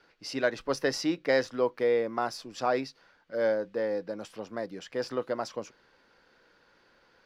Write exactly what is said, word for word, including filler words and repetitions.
Y si la respuesta es sí, ¿qué es lo que más usáis eh, de, de nuestros medios? ¿Qué es lo que más consumáis?